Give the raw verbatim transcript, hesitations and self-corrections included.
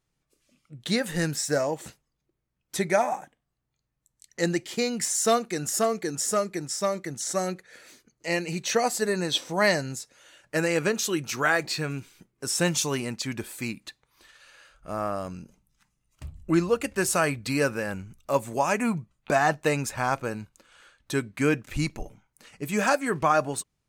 give himself to God. And the king sunk and sunk and sunk and sunk and sunk, and he trusted in his friends, and they eventually dragged him essentially into defeat. Um, we look at this idea then of why do bad things happen to good people? If you have your Bibles,